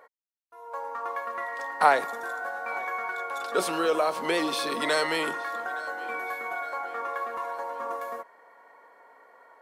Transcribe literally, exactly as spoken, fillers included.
Alright. That's some real life familiar shit, you know what I mean?